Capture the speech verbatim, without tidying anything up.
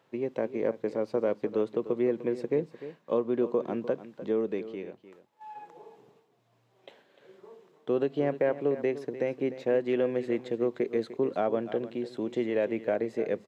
है ताकि आपके साथ साथ आपके दोस्तों को भी हेल्प मिल सके, और वीडियो को अंत तक जरूर देखिएगा। तो देखिए यहाँ पे आप लोग देख सकते हैं कि छह जिलों में शिक्षकों के स्कूल आवंटन की सूची जिलाधिकारी से